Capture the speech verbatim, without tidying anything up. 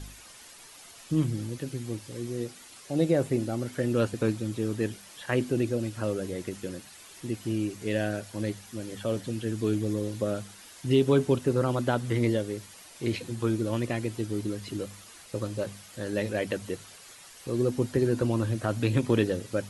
হুম হুম, এটা ঠিক বলছো। এই যে অনেকে আছে, কিন্তু আমার ফ্রেন্ডও আছে কয়েকজন, যে ওদের সাহিত্য দেখে অনেক ভালো লাগে এক একজনের। দেখি এরা অনেক মানে শরৎচন্দ্রের বইগুলো বা যে বই পড়তে ধরো আমার দাঁত ভেঙে যাবে, এই সব বইগুলো অনেক আগের যে বইগুলো ছিল তখনকার রাইটারদের, ওগুলো পড়তে গেলে তো মনে হয় দাঁত ভেঙে পড়ে যাবে। বাট